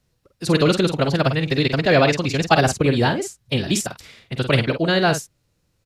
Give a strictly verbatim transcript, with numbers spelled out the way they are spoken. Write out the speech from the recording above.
sobre todo los que los compramos en la página de Nintendo directamente, había varias condiciones para las prioridades en la lista. Entonces, por ejemplo, una de las